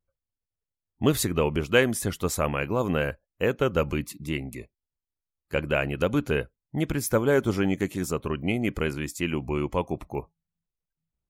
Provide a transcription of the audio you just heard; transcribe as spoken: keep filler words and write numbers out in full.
Мы всегда убеждаемся, что самое главное – это добыть деньги. Когда они добыты, не представляют уже никаких затруднений произвести любую покупку.